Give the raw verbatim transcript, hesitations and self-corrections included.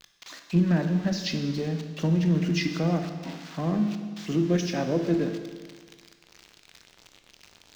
این معلوم هست چی میگه؟ تو میدونی تو چی کار؟ ها؟ زود باش جواب بده.